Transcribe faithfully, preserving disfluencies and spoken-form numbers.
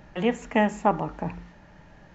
королевская собака